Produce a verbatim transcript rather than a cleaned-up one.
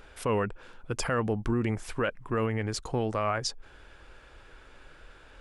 forward, a terrible brooding threat growing in his cold eyes.